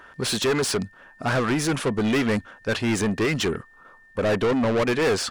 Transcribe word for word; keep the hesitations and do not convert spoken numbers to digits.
Mister Jameson, I have reason for believing that he is in danger, but I don't know what it is.